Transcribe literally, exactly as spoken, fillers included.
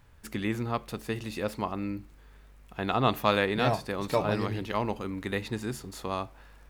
es gelesen habe, tatsächlich erstmal an einen anderen Fall erinnert, ja, der uns allen wahrscheinlich auch noch im Gedächtnis ist. Und zwar